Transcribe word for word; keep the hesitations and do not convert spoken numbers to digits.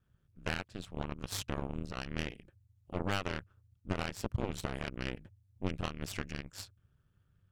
That is one of the stones I made, or rather, that I supposed I had made, went on Mister Jenks.